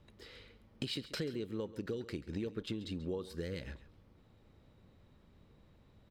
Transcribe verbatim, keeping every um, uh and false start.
He should clearly have lobbed the goalkeeper. The opportunity was there.